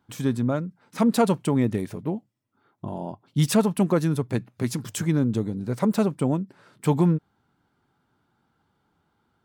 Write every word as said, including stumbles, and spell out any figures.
주제지만 삼 차 접종에 대해서도 어, 이 차 접종까지는 저 백, 백신 부추기는 적이었는데 삼 차 접종은 조금